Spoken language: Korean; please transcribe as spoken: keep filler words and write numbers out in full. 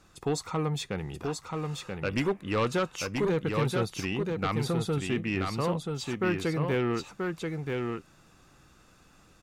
스포츠 칼럼 시간입니다. 스포츠 칼럼 시간입니다. 미국 여자 축구 대표팀 선수들이 남성 선수에 비해서 차별적인 대우를 차별적인 대우를